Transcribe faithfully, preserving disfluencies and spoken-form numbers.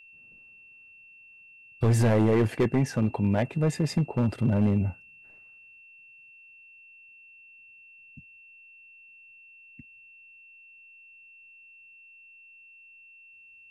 Pois é, e aí eu fiquei pensando, como é que vai ser esse encontro, né, Nina?